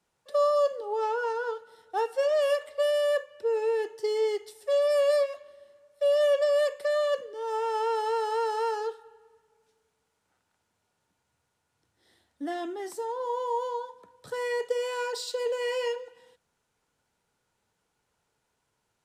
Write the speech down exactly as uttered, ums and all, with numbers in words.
tout noir, avec les petites filles et les canards. La maison près des H L M